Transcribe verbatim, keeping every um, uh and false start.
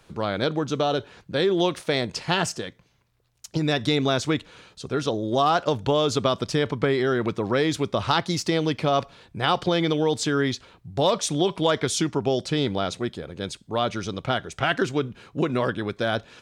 Brian Edwards about it. They looked fantastic in that game last week. So there's a lot of buzz about the Tampa Bay area with the Rays, with the Hockey Stanley Cup, now playing in the World Series. Bucks looked like a Super Bowl team last weekend against Rodgers and the Packers. Packers would, wouldn't argue with that.